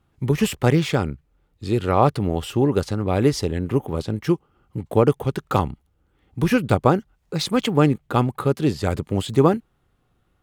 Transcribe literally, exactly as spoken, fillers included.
بہٕ چھس پریشان ز راتھ موصول گژھن والِہ سلنڈرک وزن چھ گۄڈٕ کھۄتہٕ کم۔ بہٕ چھس دپان أسۍ ما چھ وۄنۍ کم خٲطرٕ زیادٕ پونٛسہٕ دوان۔